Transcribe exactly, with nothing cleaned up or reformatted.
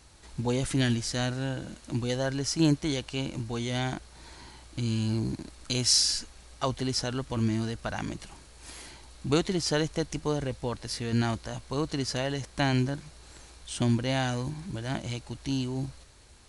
Voy a finalizar, voy a darle siguiente, ya que voy a eh, es a utilizarlo por medio de parámetros. Voy a utilizar este tipo de reporte, cibernauta. Puedo utilizar el estándar, sombreado, ¿verdad? Ejecutivo,